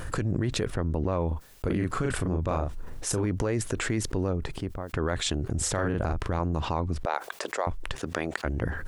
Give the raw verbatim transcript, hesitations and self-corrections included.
Couldn't reach it from below, but you could from above. So we blazed the trees below to keep our direction and started up round the hog's back to drop to the bank under.